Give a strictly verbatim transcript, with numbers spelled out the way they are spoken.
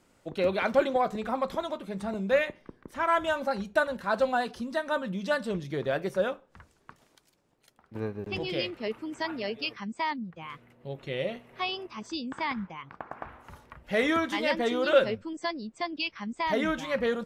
오케이, 여기 안 털린 것 같으니까 한번 터는 것도 괜찮은데 사람이 항상 있다는 가정하에 긴장감을 유지한 채 움직여야 돼. 알겠어요? 네네. 생일님 별풍선 열 개 감사합니다. 오케이. 하잉 다시 인사한다. 배율 중에 배율은 별풍선 이천 개 감사합니다. 배율 중에 배율은